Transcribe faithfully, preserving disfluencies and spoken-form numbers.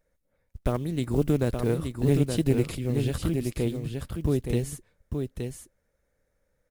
Parmi les gros donateurs, l'héritier de l'écrivain Gertrude Stein, poétesse, poétesse